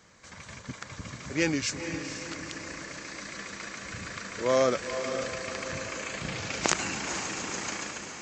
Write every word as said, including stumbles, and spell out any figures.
Rien n'échoue. Voilà.